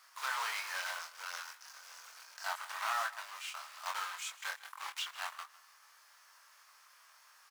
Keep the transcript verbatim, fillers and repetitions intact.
Clearly, uh, the African Americans and other subjected groups have never